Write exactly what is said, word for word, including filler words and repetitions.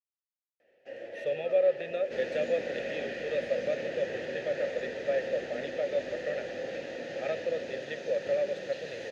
सोमवार दिन एजावत ଏହି ଋତୁର ସର୍ବାଧିକ ବୃଷ୍ଟିପାତ କରିଥିବା ଏକ ପାଣିପାଗ ଘଟଣା ଭାରତର ଦିଲ୍ଲୀକୁ ଅଚଳାବସ୍ଥାକୁ ନେଇ